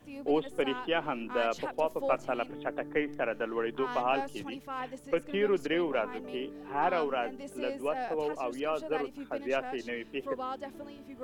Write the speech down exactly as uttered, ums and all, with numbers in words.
اوس په رښتیا هم د پخوا په پرتله په چټکۍ سره د لوړېدو په حال کې دي. په تېرو دریو ورځو کې هره ورځ له دوه سوه اویا زرو څخه زیاتې نوې پېښې